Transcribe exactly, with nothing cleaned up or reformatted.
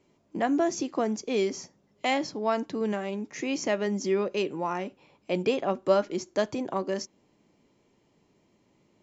Number sequence is S one two nine three seven zero eight Y and date of birth is thirteen August